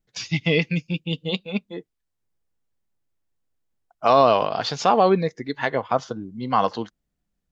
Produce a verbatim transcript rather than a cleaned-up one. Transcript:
تاني. اه عشان صعب قوي انك تجيب حاجه بحرف الميم على طول.